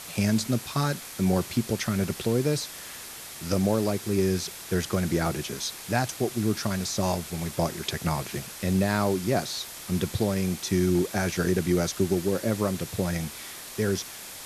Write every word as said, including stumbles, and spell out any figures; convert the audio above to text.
hands in the pot, the more people trying to deploy this, the more likely is there's going to be outages. That's what we were trying to solve when we bought your technology. And now, yes, I'm deploying to Azure, A W S, Google, wherever I'm deploying. There's